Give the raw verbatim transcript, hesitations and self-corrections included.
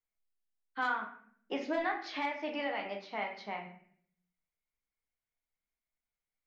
हाँ, इसमें ना छह सीटी लगाएंगे, छह छह।